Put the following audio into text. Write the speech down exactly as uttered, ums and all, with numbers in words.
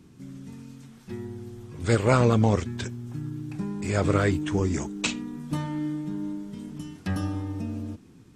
Verrà la morte e avrai i tuoi occhi.